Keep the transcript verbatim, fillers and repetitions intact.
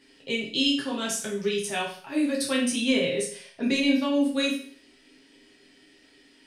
in e-commerce and retail for over twenty years and been involved with